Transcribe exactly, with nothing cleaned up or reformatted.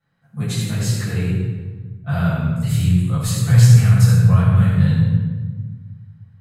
which is basically um, if you obviously press the counter at the right moment,